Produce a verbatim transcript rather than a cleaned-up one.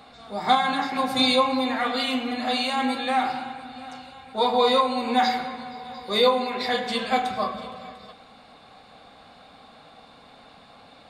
وها نحن في يوم عظيم من أيام الله، وهو يوم النحر ويوم الحج الأكبر.